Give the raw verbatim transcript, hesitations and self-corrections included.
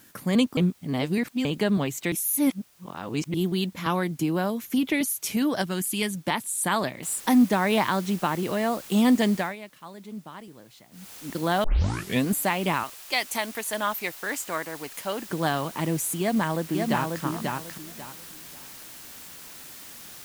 Clinically Never Mega Moisture Always Be Weed Powered Duo features two of Osea's best sellers, Undaria Algae Body Oil and Undaria Collagen Body Lotion. Glow inside out. Get ten percent off your first order with code GLOW at osea malibu dot com.